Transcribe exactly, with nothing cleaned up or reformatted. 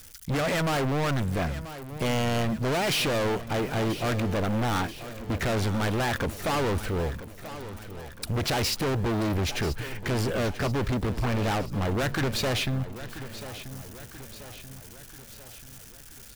You know, am I one of them? And the last show, I, I argued that I'm not because of my lack of follow-through, which I still believe is true. Because a couple of people pointed out my record obsession.